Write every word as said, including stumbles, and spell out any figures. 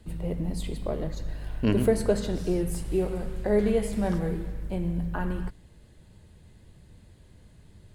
for the Hidden Histories project. Mm-hmm. The first question is your earliest memory in any